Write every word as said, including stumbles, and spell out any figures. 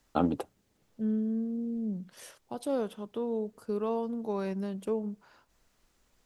합니다. 음, 맞아요. 저도 그런 거에는 좀